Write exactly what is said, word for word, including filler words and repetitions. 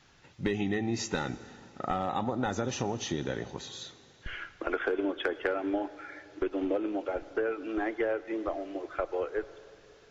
بهینه نیستن. اما نظر شما چیه در این خصوص؟ بله خیلی متشکرم. ما به دنبال مقصر نگردیم و اون خبائث